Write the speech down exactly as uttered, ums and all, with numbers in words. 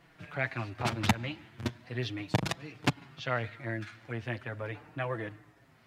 Crack on popping. Is that me? It is me. Sorry, Aaron. What do you think there, buddy? No, we're good.